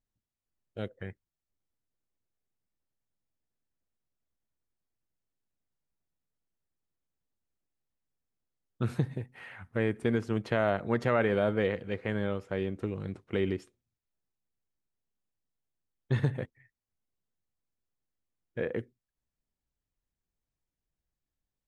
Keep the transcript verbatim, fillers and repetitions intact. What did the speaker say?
Ok. Oye, tienes mucha, mucha variedad de, de géneros ahí en tu, en tu playlist. Eh,